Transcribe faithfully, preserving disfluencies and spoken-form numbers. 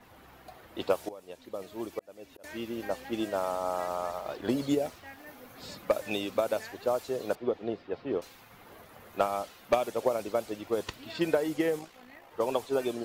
itakuwa ni akiba nzuri kwenda mechi ya pili nafikiri na Libya. Ba, ni baada ya siku chache inapigwa Tunisia sio? Na bado itakuwa na advantage kwetu. Kishinda hii game tutakwenda kucheza game